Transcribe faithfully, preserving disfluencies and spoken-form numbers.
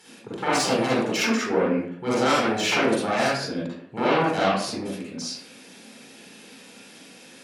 The precedent of the churchwarden was not in the shows by accident, nor without significance.